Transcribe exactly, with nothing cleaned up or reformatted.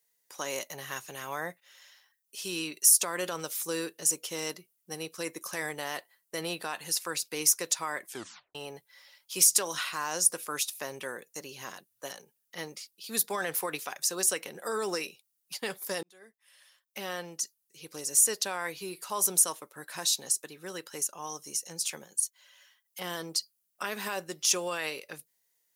play it in a half an hour. He started on the flute as a kid. Then he played the clarinet. Then he got his first bass guitar at fifteen. He still has the first Fender that he had then. And he was born in forty-five. So it's like an early, you know, Fender. And he plays a sitar. He calls himself a percussionist, but he really plays all of these instruments. And I've had the joy of